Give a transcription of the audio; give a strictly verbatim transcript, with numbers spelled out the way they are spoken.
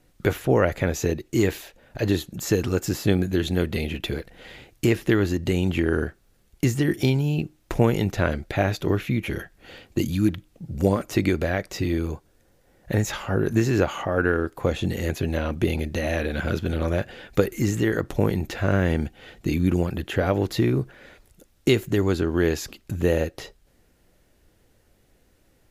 before I kind of said if, I just said let's assume that there's no danger to it. If there was a danger, is there any point in time, past or future, that you would want to go back to? And it's harder, this is a harder question to answer now, being a dad and a husband and all that, but is there a point in time that you would want to travel to if there was a risk that